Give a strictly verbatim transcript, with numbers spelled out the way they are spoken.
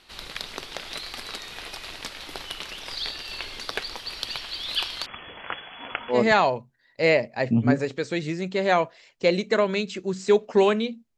É real. É, as, uhum. mas as pessoas dizem que é real. Que é literalmente o seu clone